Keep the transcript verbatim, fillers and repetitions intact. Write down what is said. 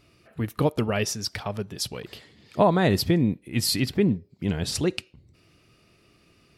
we've got the races covered this week. Oh, mate, it's been it's it's been you know slick.